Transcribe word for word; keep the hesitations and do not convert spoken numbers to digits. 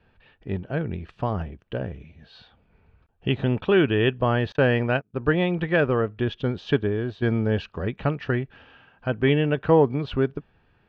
in only five days. He concluded by saying that the bringing together of distant cities in this great country had been in accordance with the